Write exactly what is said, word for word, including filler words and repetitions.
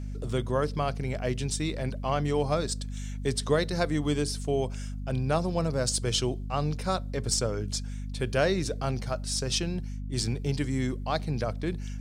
the Growth Marketing Agency, and I'm your host. It's great to have you with us for another one of our special Uncut episodes. Today's Uncut session is an interview I conducted